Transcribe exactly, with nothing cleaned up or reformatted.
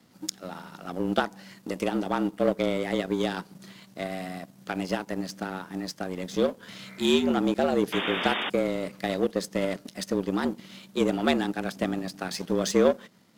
la, la voluntat de tirar endavant tot el que ja hi havia eh, planejat en esta, en esta direcció i una mica la dificultat que, que hi ha hagut este, este últim any. I de moment encara estem en aquesta situació.